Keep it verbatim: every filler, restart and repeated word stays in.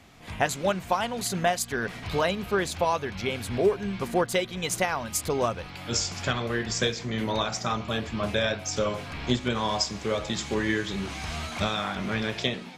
has one final semester playing for his father, James Morton, before taking his talents to Lubbock. It's kind of weird to say it's going to be my last time playing for my dad, so he's been awesome throughout these four years, and uh, I mean, I can't